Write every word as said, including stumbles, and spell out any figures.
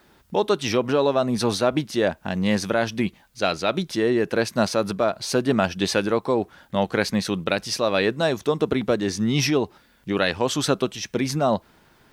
Bol totiž obžalovaný zo zabitia a nie z vraždy. Za zabitie je trestná sadzba sedem až desať rokov, no okresný súd Bratislava jeden ju v tomto prípade znížil. Juraj Hosu sa totiž priznal.